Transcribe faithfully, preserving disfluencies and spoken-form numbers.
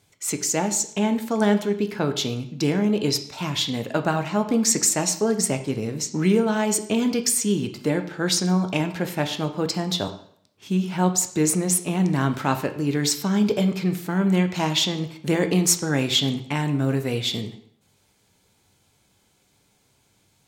Success and Philanthropy Coaching, Darren is passionate about helping successful executives realize and exceed their personal and professional potential. He helps business and nonprofit leaders find and confirm their passion, their inspiration, and motivation.